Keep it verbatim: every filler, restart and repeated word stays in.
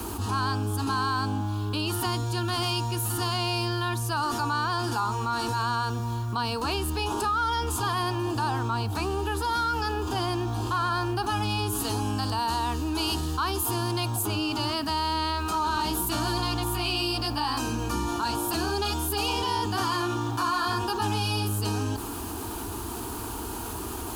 handsome man. He said, you'll make a sailor, so come along, my man. My waist being tall and slender, my fingers long and thin, and very soon they learned me. I soon exceeded them, oh, I soon exceeded them. I soon exceeded them, and very soon.